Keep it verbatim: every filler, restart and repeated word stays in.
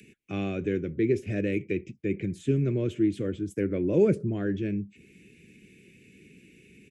Uh, they're the biggest headache. They, they consume the most resources. They're the lowest margin.